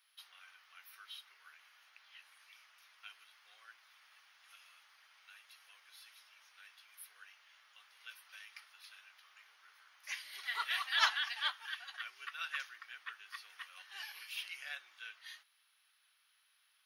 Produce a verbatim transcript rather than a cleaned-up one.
My, my first story. Yes. I was born uh, August sixteenth, nineteen forty, on the left bank of the San Antonio River. I would not have remembered it so well if she hadn't uh,